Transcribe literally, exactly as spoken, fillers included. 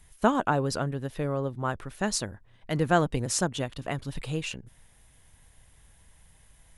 thought I was under the ferule of my professor and developing a subject of amplification.